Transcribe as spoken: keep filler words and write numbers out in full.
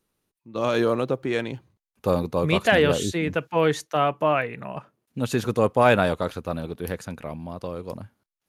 No ei ole noita pieniä. Toi, toi Mitä jos siitä poistaa painoa? No siis kun toi painaa jo kaksisataaneljäkymmentäyhdeksän grammaa toi kone.